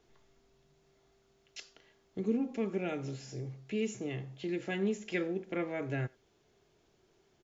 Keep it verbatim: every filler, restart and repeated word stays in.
группа градусы песня телефонистки рвут провода